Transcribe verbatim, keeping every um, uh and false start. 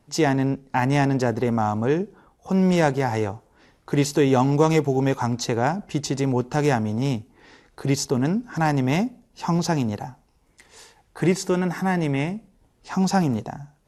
믿지 아니하는 자들의 마음을 혼미하게 하여 그리스도의 영광의 복음의 광채가 비치지 못하게 함이니 그리스도는 하나님의 형상이니라. 그리스도는 하나님의 형상입니다.